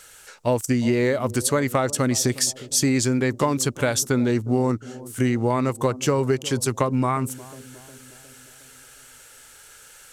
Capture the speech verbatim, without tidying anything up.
of the year, of the twenty-five twenty-six season. They've gone to Preston, they've won three one. I've got Joe Richards, I've got Man